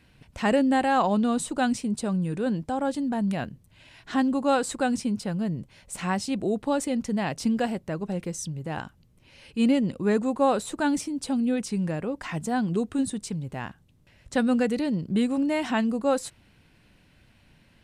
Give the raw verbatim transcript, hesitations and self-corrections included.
다른 나라 언어 수강 신청률은 떨어진 반면 한국어 수강 신청은 사십오 퍼센트나 증가했다고 밝혔습니다. 이는 외국어 수강 신청률 증가로 가장 높은 수치입니다. 전문가들은 미국 내 한국어 수